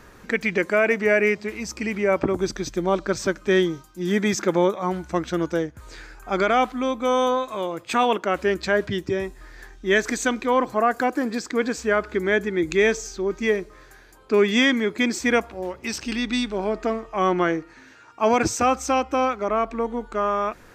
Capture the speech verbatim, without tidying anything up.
कटी डकारी भी आ रही है, तो इसके लिए भी आप लोग इसको इस्तेमाल कर सकते हैं। ये भी इसका बहुत अहम फंक्शन होता है। अगर आप लोग चावल खाते हैं, चाय पीते हैं या इस किस्म के और खुराक खाते हैं जिसकी वजह से आपके मैदे में गैस होती है, तो ये म्यूकिन सिरप इसके लिए भी बहुत आम है। और साथ साथ अगर आप लोगों का